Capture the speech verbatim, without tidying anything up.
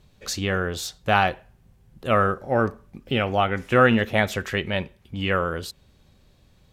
six years that, or, or, you know, longer during your cancer treatment years,